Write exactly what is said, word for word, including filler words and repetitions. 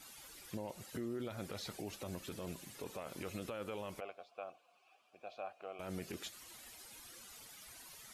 No kyllähän tässä kustannukset on, tota, jos nyt ajatellaan pelkästään mitä sähköön lämmitykset